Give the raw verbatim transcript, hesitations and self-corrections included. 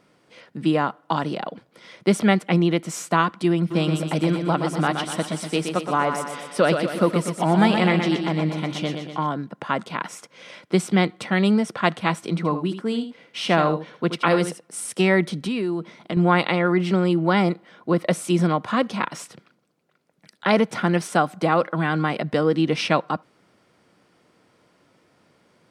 via audio. This meant I needed to stop doing things I didn't love as much, such as Facebook Lives, so I could focus all my energy and intention on the podcast. This meant turning this podcast into a weekly show, which I was scared to do, and why I originally went with a seasonal podcast. I had a ton of self-doubt around my ability to show up